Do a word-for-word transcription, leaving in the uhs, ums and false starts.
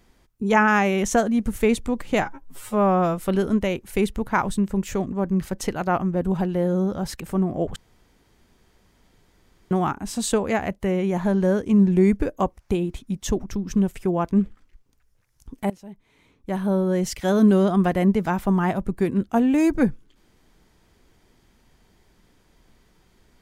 Jeg sad lige på Facebook her for forleden dag. Facebook har jo sådan en funktion, hvor den fortæller dig om, hvad du har lavet og skal få nogle år. Så så jeg, at jeg havde lavet en løbeupdate i to tusind og fjorten. Altså, jeg havde skrevet noget om, hvordan det var for mig at begynde at løbe.